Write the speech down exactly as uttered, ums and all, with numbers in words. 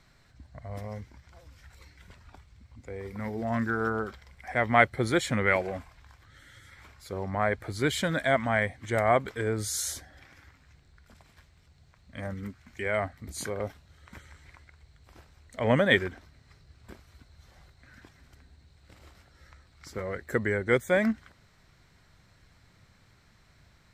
Uh, they no longer have my position available. So my position at my job is, and yeah, it's uh, eliminated. So it could be a good thing.